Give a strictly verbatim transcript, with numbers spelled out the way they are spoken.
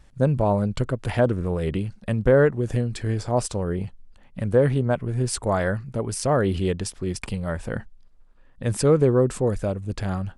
Then Balin took up the head of the lady, and bare it with him to his hostelry, and there he met with his squire, that was sorry he had displeased King Arthur. And so they rode forth out of the town.